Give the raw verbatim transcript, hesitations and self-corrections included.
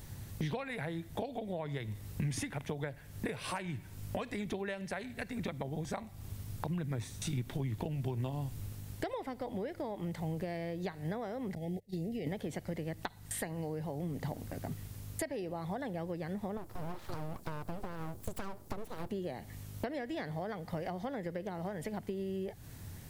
如果你係嗰個外形唔適合做嘅，你係我一定要做靚仔，一定要做服務生，咁你咪事倍而功半咯。咁我發覺每一個唔同嘅人啦，或者唔同嘅演員咧，其實佢哋嘅特性會好唔同嘅咁。即係譬如話，可能有個人可能佢係誒比較節奏感快啲嘅，咁有啲人可能佢又可能就比較可能適合啲